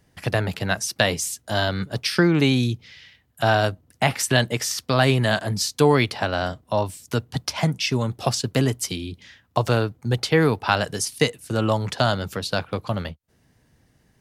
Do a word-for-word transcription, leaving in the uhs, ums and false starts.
academic in that space, um, a truly uh, excellent explainer and storyteller of the potential and possibility of a material palette that's fit for the long term and for a circular economy.